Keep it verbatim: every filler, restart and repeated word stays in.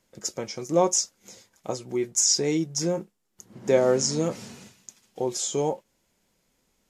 expansion slots. As we've said, there's also